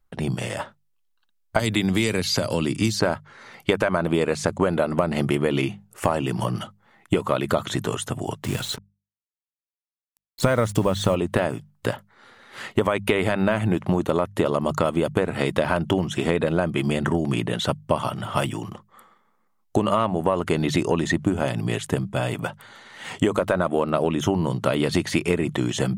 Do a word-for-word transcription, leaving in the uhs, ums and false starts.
nimeä. Äidin vieressä oli isä ja tämän vieressä Gwendan vanhempi veli Philemon, joka oli kaksitoistavuotias. Sairastuvassa oli täyttä, ja vaikkei hän nähnyt muita lattialla makaavia perheitä, hän tunsi heidän lämpimien ruumiidensa pahan hajun. Kun aamu valkenisi, olisi pyhäinmiesten päivä, joka tänä vuonna oli sunnuntai ja siksi erityisen